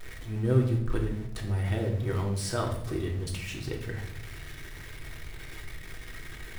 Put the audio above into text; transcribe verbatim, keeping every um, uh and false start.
You know you put into my head your own self, pleaded Mister Cheesacre.